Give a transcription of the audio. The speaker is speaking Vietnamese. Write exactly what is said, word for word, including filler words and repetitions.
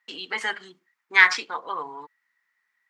Chị bây giờ thì nhà chị có ở